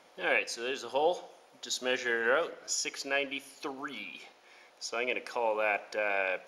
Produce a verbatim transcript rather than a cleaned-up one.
Alright, so there's the hole. Just measured it out, six ninety-three. So I'm going to call that uh,